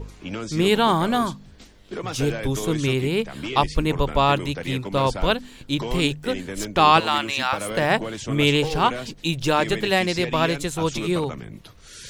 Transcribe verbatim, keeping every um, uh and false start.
मेरा आना जे तुस मेरे अपने बपार दी कीमता उप्पर इत्थै इक स्टाल लाने आस्तै मेरे शा इजाज़त लैने दे बारे च सोचगे ओ